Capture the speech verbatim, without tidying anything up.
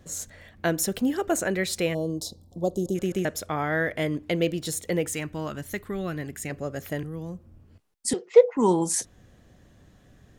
Um, so can you help us understand what these, these steps are and, and maybe just an example of a thick rule and an example of a thin rule? So thick rules